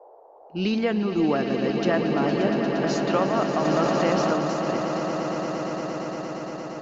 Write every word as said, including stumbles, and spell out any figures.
L'illa noruega de Jan Mayen es troba al nord-est de l'estret.